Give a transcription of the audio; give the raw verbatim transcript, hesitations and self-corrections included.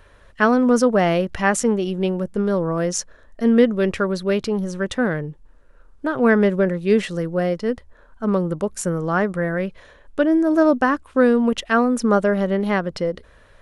Alan was away, passing the evening with the Milroys, and Midwinter was waiting his return. Not where Midwinter usually waited, among the books in the library, but in the little back room which Alan's mother had inhabited.